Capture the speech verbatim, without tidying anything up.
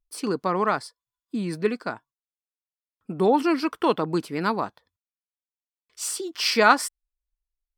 силы пару раз, и издалека. Должен же кто-то быть виноват. Сейчас